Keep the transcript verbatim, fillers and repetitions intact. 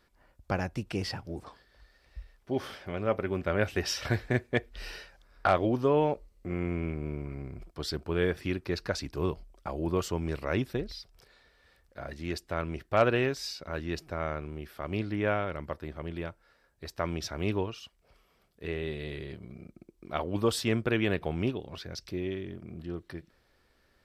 para ti, ¿qué es agudo? Uf, menuda pregunta me haces. Agudo, mmm, pues se puede decir que es casi todo. Agudo son mis raíces, allí están mis padres, allí están mi familia, gran parte de mi familia, están mis amigos. Eh, agudo siempre viene conmigo, o sea, es que yo que